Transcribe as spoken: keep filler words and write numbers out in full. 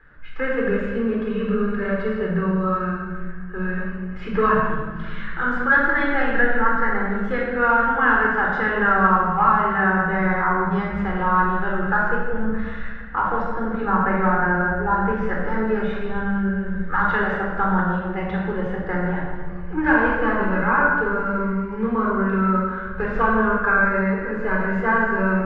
Trebuie să găsim echilibru între aceste două uh, situații. Îmi spuneați înaintea intrării noastre în emisie că nu mai aveți acel val de audiențe la nivelul casei cum a fost în prima perioadă, la întâi septembrie și în acele săptămâni de început de septembrie. Da, este adevărat. Numărul persoanelor care se adresează